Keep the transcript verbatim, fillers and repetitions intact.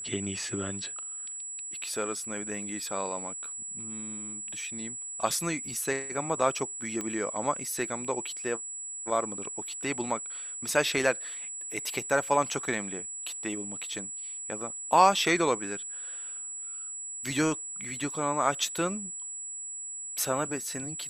En iyisi bence. İkisi arasında bir dengeyi sağlamak. Hmm, düşüneyim. Aslında Instagram'da daha çok büyüyebiliyor ama Instagram'da o kitleye var mıdır? O kitleyi bulmak. Mesela şeyler, etiketler falan çok önemli kitleyi bulmak için. Ya da aa şey de olabilir. Video video kanalı açtın. Sana be, seninki